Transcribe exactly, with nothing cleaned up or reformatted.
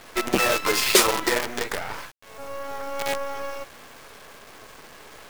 You never show that nigga.